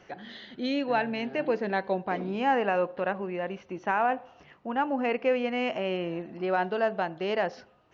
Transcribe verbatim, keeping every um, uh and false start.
Igualmente, uh-huh. pues en la compañía de la doctora Judith Aristizábal, una mujer que viene eh, llevando las banderas